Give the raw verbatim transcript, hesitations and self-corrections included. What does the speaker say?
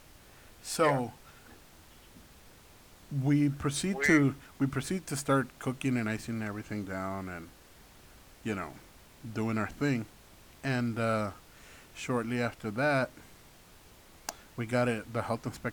So yeah. we proceed we, to we proceed to start cooking and icing everything down, and you know, doing our thing. And uh, shortly after that, we got it. The health inspector